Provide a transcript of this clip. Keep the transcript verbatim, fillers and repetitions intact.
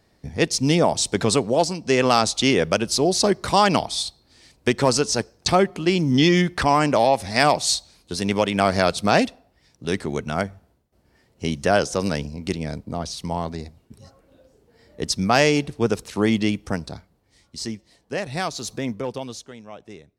It's neos because it wasn't there last year, but it's also kainos because it's a totally new kind of house. Does anybody know how it's made? Luca would know. He does, doesn't he? I'm getting a nice smile there. It's made with a three D printer. You see, that house is being built on the screen right there.